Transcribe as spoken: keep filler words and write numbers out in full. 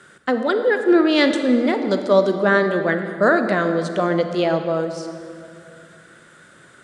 I wonder if Marie Antoinette looked all the grander when her gown was darned at the elbows.